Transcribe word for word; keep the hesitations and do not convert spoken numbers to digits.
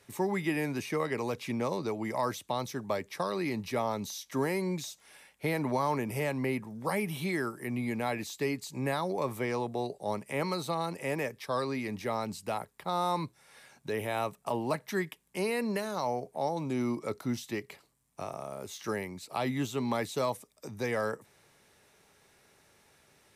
Before we get into the show, I got to let you know that we are sponsored by Charlie and John Strings, hand-wound and handmade right here in the United States, now available on Amazon and at charlie and johns dot com. They have electric and now all-new acoustic uh, strings. I use them myself. They are